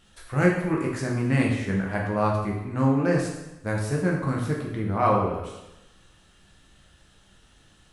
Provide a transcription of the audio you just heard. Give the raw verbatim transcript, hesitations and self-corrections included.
Frightful examination had lasted no less than seven consecutive hours.